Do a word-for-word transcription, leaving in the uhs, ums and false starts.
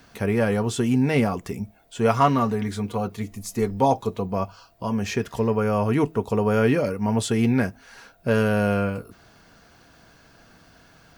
karriär. Jag var så inne i allting. Så jag hann aldrig liksom ta ett riktigt steg bakåt och bara, ja ah, men shit, kolla vad jag har gjort och kolla vad jag gör. Man var så inne. Uh,